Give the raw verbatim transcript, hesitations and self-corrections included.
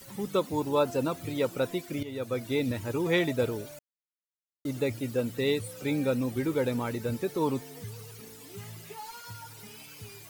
ಅಭೂತಪೂರ್ವ ಜನಪ್ರಿಯ ಪ್ರತಿಕ್ರಿಯೆಯ ಬಗ್ಗೆ ನೆಹರು ಹೇಳಿದರು. ಇದ್ದಕ್ಕಿದ್ದಂತೆ ಸ್ಪ್ರಿಂಗ್ ಅನ್ನು ಬಿಡುಗಡೆ ಮಾಡಿದಂತೆ ತೋರುತ್ತಿದೆ.